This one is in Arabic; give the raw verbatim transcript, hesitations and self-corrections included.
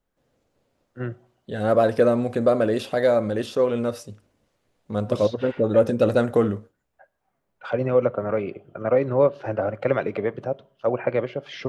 مم. يعني انا بعد كده ممكن بقى ما الاقيش حاجه، ما الاقيش شغل لنفسي. ما انت بص، خلاص، انت دلوقتي انت اللي هتعمل كله. خليني اقول لك انا رايي ايه. انا رايي ان هو ف- لو هنتكلم على الايجابيات بتاعته، فاول حاجه يا باشا في الشغل